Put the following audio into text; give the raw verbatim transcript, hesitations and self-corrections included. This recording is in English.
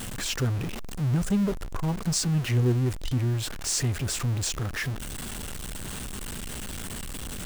extremity. Nothing but the promptness and agility of Peters saved us from destruction.